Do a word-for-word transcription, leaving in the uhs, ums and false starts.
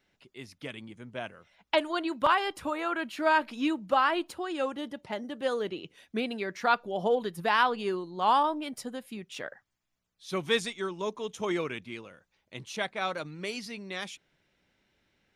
is getting even better. And when you buy a Toyota truck, you buy Toyota dependability, meaning your truck will hold its value long into the future. So visit your local Toyota dealer and check out amazing national